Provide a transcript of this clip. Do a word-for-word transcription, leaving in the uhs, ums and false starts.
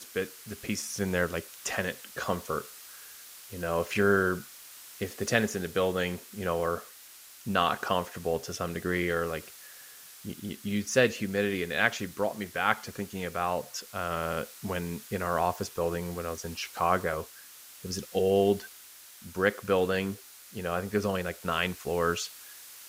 bit the pieces in there like tenant comfort. You know, if you're, if the tenants in the building, you know, are not comfortable to some degree, or like you, you said humidity, and it actually brought me back to thinking about uh, when in our office building, when I was in Chicago, it was an old brick building. You know, I think there's only like nine floors,